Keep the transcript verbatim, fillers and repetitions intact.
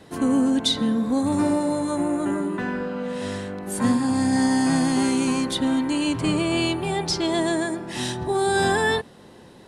扶持我，在主你的面前。